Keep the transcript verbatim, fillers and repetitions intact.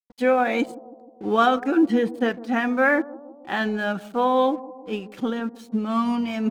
Joyce, welcome to September and the full eclipse moon in